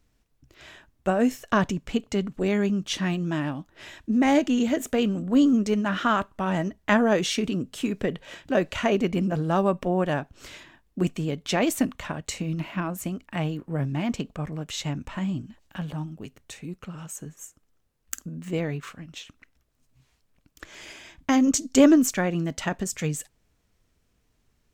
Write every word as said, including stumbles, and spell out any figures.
Both are depicted wearing chainmail. Maggie has been winged in the heart by an arrow-shooting Cupid located in the lower border, with the adjacent cartoon housing a romantic bottle of champagne along with two glasses. Very French. And demonstrating the tapestry's